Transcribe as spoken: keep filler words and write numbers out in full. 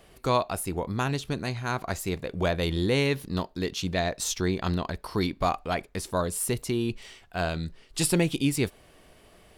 got, I see what management they have, I see if they, where they live, not literally their street, I'm not a creep, but like as far as city, um, just to make it easier.